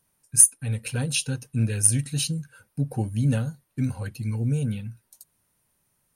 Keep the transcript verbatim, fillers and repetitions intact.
ist eine Kleinstadt in der südlichen Bukowina im heutigen Rumänien.